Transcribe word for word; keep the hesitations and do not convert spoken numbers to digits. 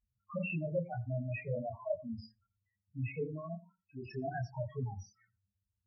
کاش اینا بفهمن مشکل ما خواب نیست. مشکل ما که شما از خواب هست.